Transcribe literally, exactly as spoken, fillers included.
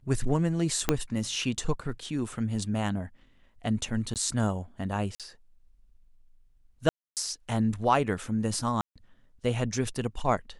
With womanly swiftness she took her cue from his manner, and turned to snow and ice. Thus, and wider from this on, they had drifted apart,